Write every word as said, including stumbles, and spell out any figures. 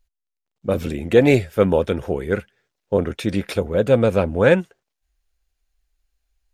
Mae flin gen i fy mod yn hwyr, ond wyt ti 'di clywed am y ddamwen?